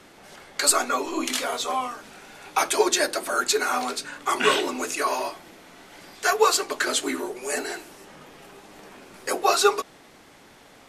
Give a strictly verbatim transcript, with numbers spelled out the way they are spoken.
Because I know who you guys are. I told you at the Virgin Islands, I'm rolling with y'all. That wasn't because we were winning. It wasn't